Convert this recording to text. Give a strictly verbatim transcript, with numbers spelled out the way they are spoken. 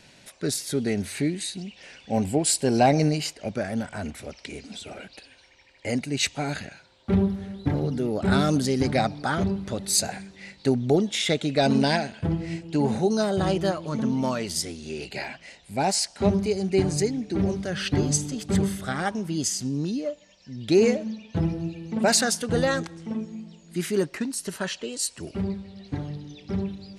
bis zu den Füßen und wusste lange nicht, ob er eine Antwort geben sollte. Endlich sprach er. »Oh, du armseliger Bartputzer, du buntscheckiger Narr, du Hungerleider und Mäusejäger, was kommt dir in den Sinn? Du unterstehst dich zu fragen, wie es mir gehe? Was hast du gelernt? Wie viele Künste verstehst du?«